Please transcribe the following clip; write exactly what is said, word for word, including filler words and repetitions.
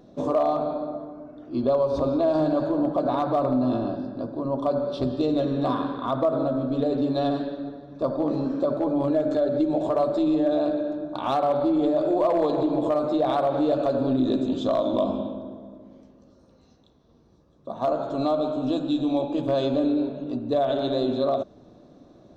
أخرى إذا وصلناها نكون قد عبرنا، نكون قد شدينا المنع، عبرنا ببلادنا، تكون تكون هناك ديمقراطية عربية أو أول ديمقراطية عربية قد ولدت إن شاء الله. فحركة النهضة تجدد موقفها إذن الداعي إلى إجراء